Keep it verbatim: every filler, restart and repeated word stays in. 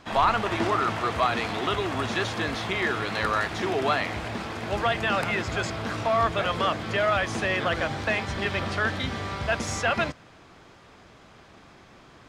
Bottom of the order, providing little resistance here, and there are two away. Well, right now he is just carving them up. Dare I say, like a Thanksgiving turkey? That's seven.